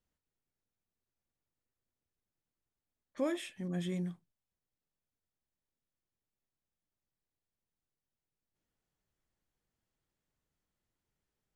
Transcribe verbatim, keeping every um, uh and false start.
Pois, imagino.